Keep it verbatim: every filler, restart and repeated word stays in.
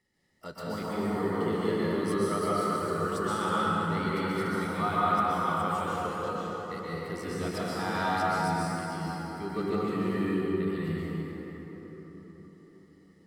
A twenty-four-year-old kid was arrested for the first time in eighteen twenty-five because he's got some ass, good looking dude.